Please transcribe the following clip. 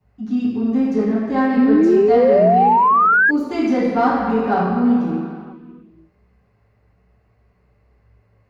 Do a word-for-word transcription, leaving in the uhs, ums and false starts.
गी उं'दे जन्म ध्याड़े पर चेता करदे उसदे जज्बात बेकाबू होई गे।